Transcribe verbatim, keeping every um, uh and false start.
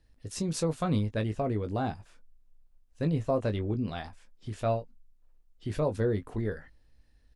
It seemed so funny that he thought he would laugh. Then he thought that he wouldn't laugh. He felt, he felt very queer.